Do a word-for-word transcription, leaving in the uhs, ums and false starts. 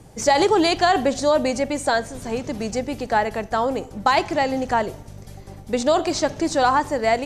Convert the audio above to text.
इस रैली को लेकर बिजनौर बीजेपी सांसद सहित बीजेपी के कार्यकर्ताओं ने बाइक रैली निकाली। बिजनौर के शक्ति चौराहा से रैली